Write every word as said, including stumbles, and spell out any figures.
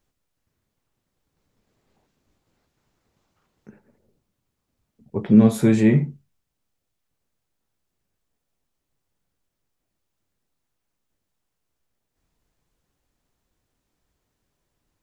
音の数字。